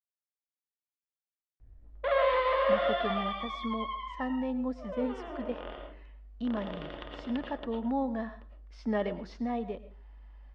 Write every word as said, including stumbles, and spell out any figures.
まことに私も三年越し喘息で、今に死ぬかと思うが死なれもしないで、